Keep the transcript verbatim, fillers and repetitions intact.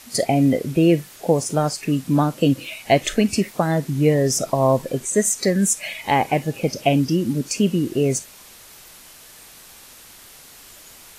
and they, of course, last week marking uh, twenty-five years of existence. Uh, Advocate Andy Mothibi is